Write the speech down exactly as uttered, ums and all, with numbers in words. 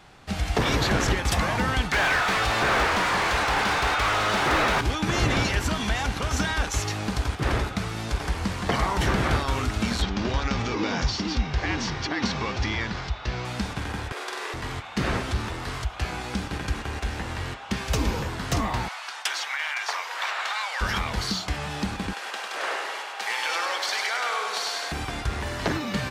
He just gets better and better. Lumini is a man possessed. Pound for pound, he's one of the best. That's textbook, Ian. This man is a powerhouse. Into the ropes he goes.